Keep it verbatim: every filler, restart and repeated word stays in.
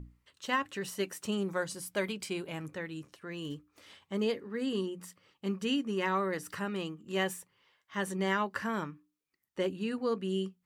chapter sixteen, verses thirty-two and thirty-three. And it reads, "Indeed, the hour is coming, yes, has now come, that you will be